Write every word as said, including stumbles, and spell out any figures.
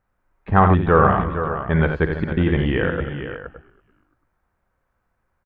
County Durham in the succeeding year.